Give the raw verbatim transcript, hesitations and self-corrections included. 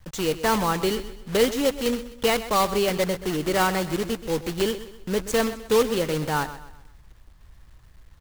தொன்னூற்றி எட்டாம் ஆண்டில் பெல்ஜியத்தின் கேட் பாவ்ரியண்டனுக்கு எதிரான இறுதிப் போட்டியில் மிச்சம் தோல்வியடைந்தார்.